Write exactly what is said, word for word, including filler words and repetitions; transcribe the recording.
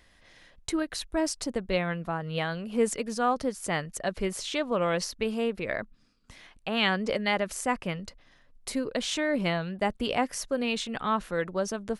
to express to the Baron von Jung his exalted sense of his chivalrous behavior, and, in that of Second, to assure him that the explanation offered was of the